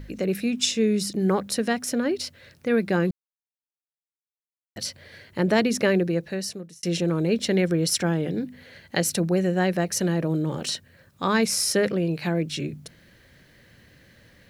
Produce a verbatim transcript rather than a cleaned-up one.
that if you choose not to vaccinate, there are going to be and that is going to be a personal decision on each and every Australian as to whether they vaccinate or not. I certainly encourage you.